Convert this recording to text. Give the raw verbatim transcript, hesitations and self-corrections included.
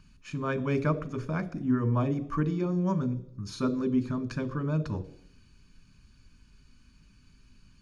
She might wake up to the fact that you're a mighty pretty young woman and suddenly become temperamental.